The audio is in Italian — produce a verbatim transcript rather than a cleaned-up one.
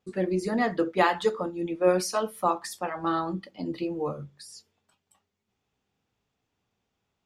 Supervisione al doppiaggio con Universal, Fox, Paramount e DreamWorks.